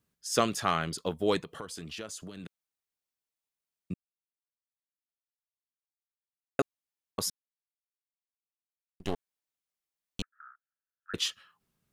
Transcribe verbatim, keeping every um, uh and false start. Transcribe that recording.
sometimes avoid the person just when which